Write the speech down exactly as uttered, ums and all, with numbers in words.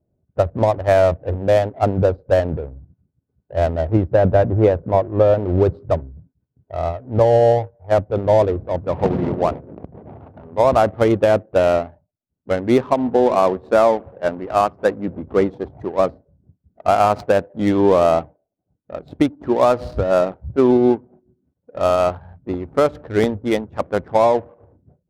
does not have a man understanding. And uh, he said that he has not learned wisdom, uh, nor have the knowledge of the Holy One. And Lord, I pray that uh, when we humble ourselves and we ask that you be gracious to us, I ask that you uh, uh, speak to us uh, through uh, the First Corinthians chapter twelve,